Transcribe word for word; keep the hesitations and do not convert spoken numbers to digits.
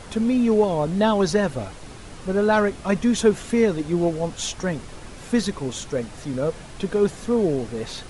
To me you are, now as ever. But Alaric, I do so fear that you will want strength, physical strength, you know, to go through all this.